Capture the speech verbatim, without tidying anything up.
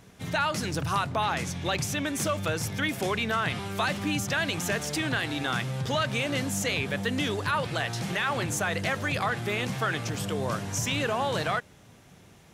Thousands of hot buys, like Simmons sofas, three forty-nine. Five-piece dining sets, two ninety-nine. Plug in and save at the new Outlet, now inside every Art Van furniture store. See it all at Art